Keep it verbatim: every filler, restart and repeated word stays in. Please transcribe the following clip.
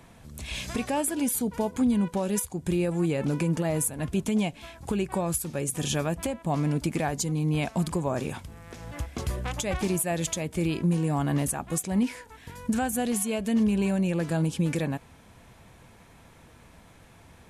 Prikazali su popunjenu poresku prijavu jednog Engleza. Na pitanje koliko osoba izdržavate, pomenuti građanin je odgovorio: četiri zarez četiri miliona nezaposlenih, dva zarez jedan milion ilegalnih migranata.